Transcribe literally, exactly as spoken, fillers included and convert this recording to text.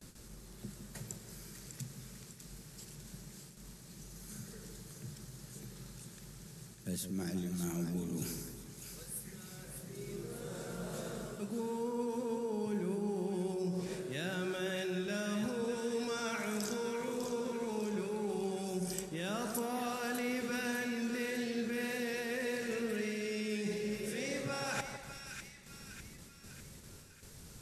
اسمع لما أقوله قولوا يا من له معقول يا طالبا للبر في بحر